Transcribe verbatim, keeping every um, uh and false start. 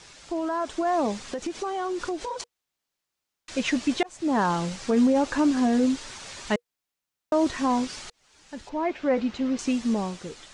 fall out well, that if my uncle what? It should be just now, when we are come home, and in the old house, and quite ready to receive Margaret.